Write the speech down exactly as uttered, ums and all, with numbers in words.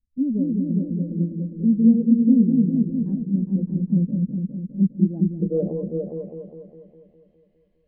and she left the room.